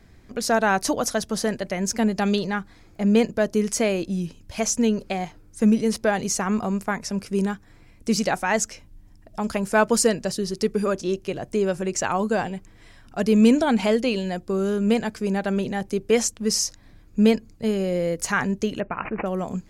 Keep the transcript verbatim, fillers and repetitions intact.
Så er der toogtres procent af danskerne, der mener, at mænd bør deltage i pasning af familiens børn i samme omfang som kvinder. Det vil sige, at der er faktisk omkring fyrre procent, der synes, at det behøver de ikke, eller det er i hvert fald ikke så afgørende. Og det er mindre end halvdelen af både mænd og kvinder, der mener, at det er bedst, hvis mænd øh, tager en del af barselsorloven.